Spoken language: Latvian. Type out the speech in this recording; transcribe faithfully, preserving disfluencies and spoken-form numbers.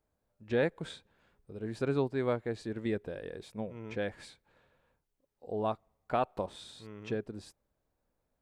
džekus, tad visrezultīvākais ir vietējais, nu, mm. čehs. Lakatos, mm. četrdesmit